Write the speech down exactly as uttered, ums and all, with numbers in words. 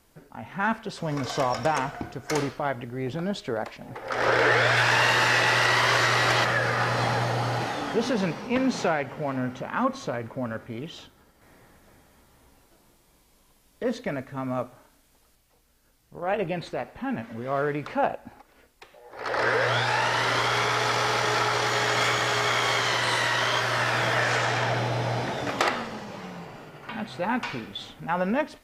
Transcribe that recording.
I have to swing the saw back to forty-five degrees in this direction. This is an inside corner to outside corner piece. It's going to come up right against that pennant we already cut. That's that piece. Now the next